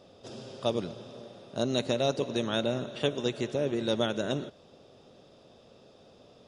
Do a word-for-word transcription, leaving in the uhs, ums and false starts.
قبل أنك لا تقدم على حفظ كتاب إلا بعد أن